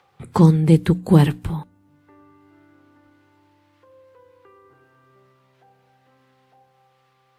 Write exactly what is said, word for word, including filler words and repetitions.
con de tu cuerpo.